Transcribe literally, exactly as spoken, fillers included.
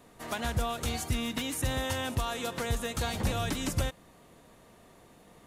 Panadol is still the same, but your presence can cure this pain.